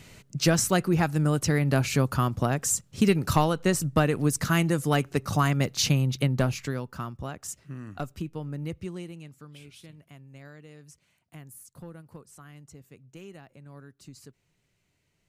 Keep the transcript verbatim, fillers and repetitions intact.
Just like we have the military-industrial complex, he didn't call it this, but it was kind of like the climate change industrial complex hmm. of people manipulating information and narratives and quote-unquote scientific data in order to support